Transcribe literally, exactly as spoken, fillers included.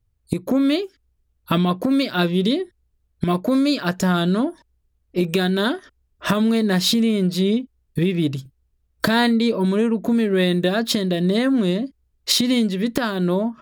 ikumi, amakumi abiri, makumi ataano, igana hamwe na shiringi bibiri. Kandi omuri rukumi rwenda kyenda n'emwe shiringi bitaano